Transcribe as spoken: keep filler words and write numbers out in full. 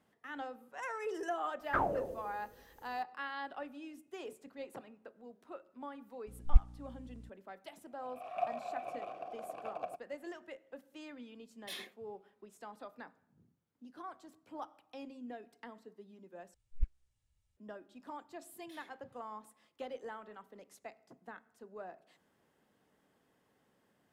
and a very large amplifier, uh, and I've used this to create something that will put my voice up to one hundred twenty-five decibels and shatter this glass. But there's a little bit of theory you need to know before we start off. Now, you can't just pluck any note out of the universe. Note. You can't just sing that at the glass, get it loud enough and expect that to work.